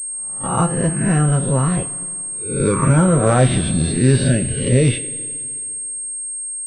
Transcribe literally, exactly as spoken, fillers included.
of the crown of life. The crown of righteousness is sanctification.